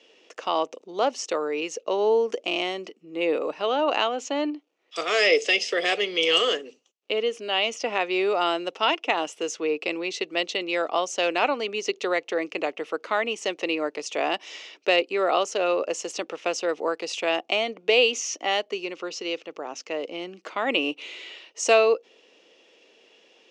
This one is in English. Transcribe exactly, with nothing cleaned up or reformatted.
called Love Stories, Old and New. Hello, Allison. Hi, thanks for having me on. It is nice to have you on the podcast this week, and we should mention you're also not only music director and conductor for Kearney Symphony Orchestra, but you are also assistant professor of orchestra and bass at the University of Nebraska in Kearney. So